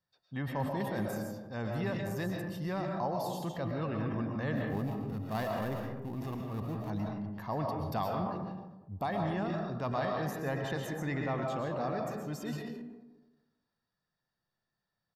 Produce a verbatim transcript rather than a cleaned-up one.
Liebe VfB-Fans, äh, wir sind hier aus Stuttgart-Möhringen und melden uns bei euch zu unserem Europa League Countdown. Bei mir dabei ist der geschätzte Kollege David Scheu. David, grüß dich.